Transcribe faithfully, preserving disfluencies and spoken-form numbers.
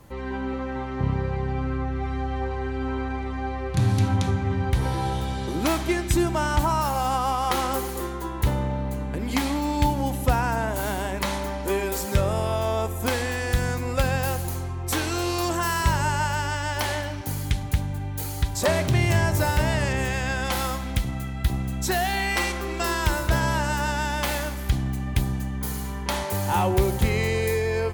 Look into my heart, and you will find there's nothing left to hide. Take me as I am, take my life, I will give